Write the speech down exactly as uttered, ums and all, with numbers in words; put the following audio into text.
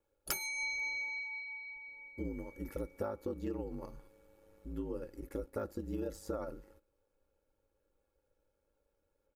uno. Il Trattato di Roma. due. Il Trattato di Versailles.